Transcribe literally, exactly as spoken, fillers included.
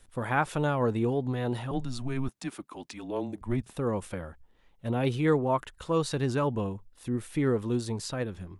For half an hour the old man held his way with difficulty along the great thoroughfare, and I here walked close at his elbow through fear of losing sight of him.